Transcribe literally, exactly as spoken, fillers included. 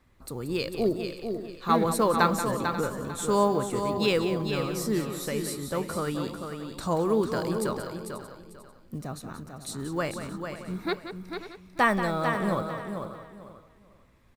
做业务。好，我说我当时的理论，我说我觉得业务呢是随时都可以投入的一种，你知道什么职位？但呢，因为我